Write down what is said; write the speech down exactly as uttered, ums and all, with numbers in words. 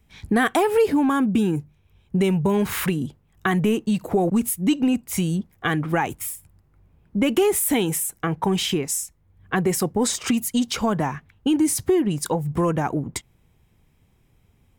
Na every human being dem born free and dey equal with dignity and rights. They get sense and conscience, and they suppose treat each other in the spirit of brotherhood.